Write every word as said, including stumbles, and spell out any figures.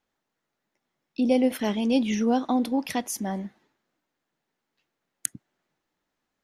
Il est le frère aîné du joueur Andrew Kratzmann.